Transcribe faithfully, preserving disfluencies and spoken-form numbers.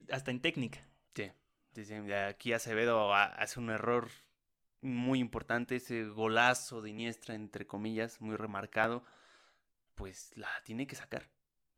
hasta en técnica. Sí, sí, sí. Aquí Acevedo hace un error muy importante, ese golazo de Iniestra, entre comillas, muy remarcado, pues la tiene que sacar.